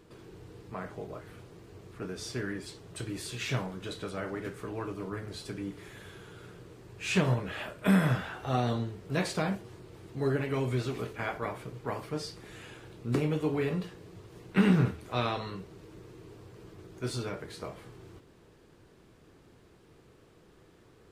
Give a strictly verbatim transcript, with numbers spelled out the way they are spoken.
my whole life for this series to be shown, just as I waited for Lord of the Rings to be shown. um, next time, we're going to go visit with Pat Roth- Rothfuss. Name of the Wind. um, this is epic stuff.